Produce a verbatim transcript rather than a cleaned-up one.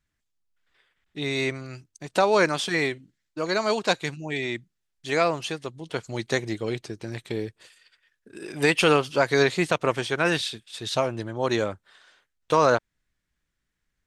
Y mm, está bueno, sí. Lo que no me gusta es que es muy, llegado a un cierto punto, es muy técnico, ¿viste? Tenés que... De hecho, los ajedrecistas profesionales se, se saben de memoria todas las...